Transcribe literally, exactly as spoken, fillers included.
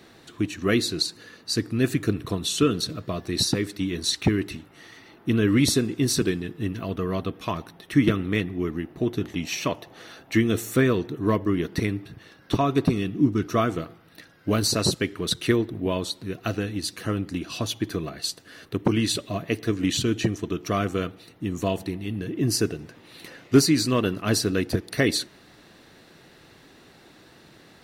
which raises significant concerns about their safety and security. In a recent incident in Eldorado Park, two young men were reportedly shot during a failed robbery attempt targeting an Uber driver. One suspect was killed whilst the other is currently hospitalized. The police are actively searching for the driver involved in, in the incident. This is not an isolated case.